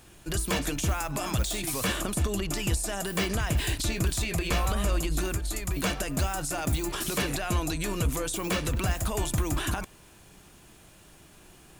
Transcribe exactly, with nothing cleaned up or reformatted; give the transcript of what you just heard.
The smoking tribe, I'm a chiefer. I'm Schoolie D, a Saturday night. Chiba Chiba, y'all, the hell you good. Got that God's eye view, looking down on the universe from where the black holes brew. I